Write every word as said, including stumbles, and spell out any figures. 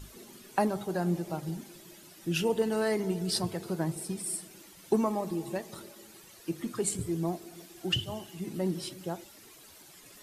à Notre-Dame de Paris, le jour de Noël mille huit cent quatre-vingt-six, au moment des vêpres, et plus précisément au chant du Magnificat.